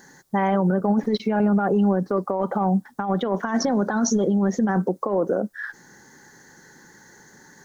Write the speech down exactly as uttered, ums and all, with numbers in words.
来我们的公司需要用到英文做沟通，然后我就有发现我当时的英文是蛮不够的。